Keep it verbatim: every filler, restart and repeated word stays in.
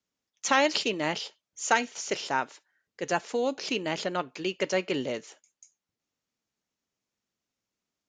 Tair llinell, saith sillaf, gyda phob llinell yn odli gyda'i gilydd.